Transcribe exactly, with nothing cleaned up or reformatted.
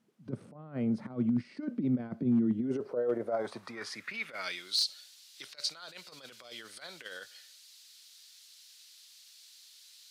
defines how you should be mapping your user priority values to D S C P values, if that's not implemented by your vendor,